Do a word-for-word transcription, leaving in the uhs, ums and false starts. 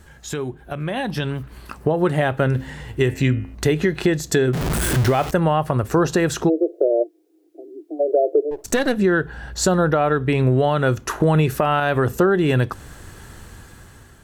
So imagine what would happen if you take your kids to drop them off on the first day of school this fall, and you find out that instead of your son or daughter being one of twenty-five or thirty in a